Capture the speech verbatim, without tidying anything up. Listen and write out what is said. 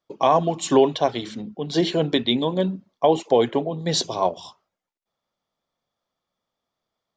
zu Armutslohntarifen, unsicheren Bedingungen, Ausbeutung und Missbrauch.